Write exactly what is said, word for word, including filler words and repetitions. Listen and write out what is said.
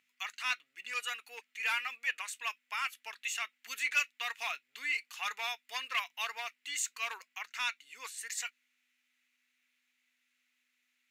अर्थात् विनियोजनको तिरानब्बे दशमलव पाँच प्रतिशत पुँजीगत तर्फ दुई खर्ब पन्ध्र अर्ब तीस करोड अर्थात् यो शीर्षक